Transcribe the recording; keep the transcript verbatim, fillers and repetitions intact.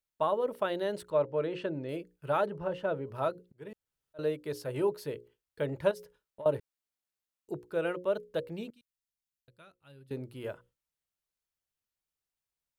Power finance corporation ने राजभाषा विभाग, गृह मंत्रालय के सहयोग से कंठस्थ और उपकरण पर तकनीकी का आयोजन किया।